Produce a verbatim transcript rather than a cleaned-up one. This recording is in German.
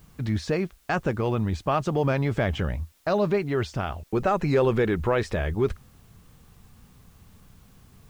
Do safe, ethical, and responsible manufacturing. Elevate your style without the elevated price tag with